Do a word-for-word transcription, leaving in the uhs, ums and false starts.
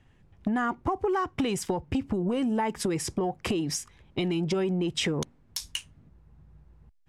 na popular place for people wey like to explore caves and enjoy nature.